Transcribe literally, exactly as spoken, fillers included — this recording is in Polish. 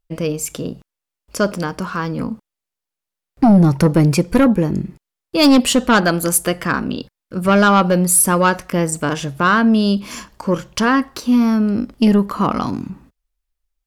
Świętyjskiej. Co ty na to, Haniu? No to będzie problem. Ja nie przepadam za stekami. Wolałabym sałatkę z warzywami, kurczakiem i rukolą.